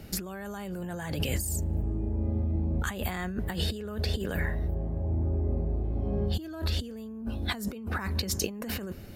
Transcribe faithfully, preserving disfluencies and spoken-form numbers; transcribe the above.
Lorelei Luna Ladiges. I am a Hilot healer. Hilot healing has been practiced in the Philippines